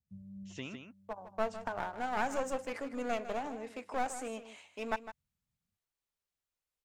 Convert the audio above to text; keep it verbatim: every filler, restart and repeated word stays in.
Sim? Sim. Bom, pode falar. Não, às vezes eu fico me lembrando e fico assim, imaginando